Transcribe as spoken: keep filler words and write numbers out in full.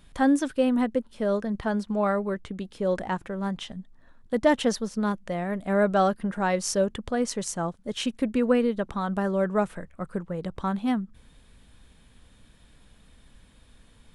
Tons of game had been killed, and tons more were to be killed after luncheon. The Duchess was not there, and Arabella contrived so to place herself that she could be waited upon by Lord Rufford, or could wait upon him.